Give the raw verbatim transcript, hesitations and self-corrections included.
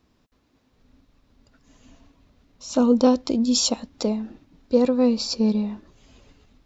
солдаты десятые первая серия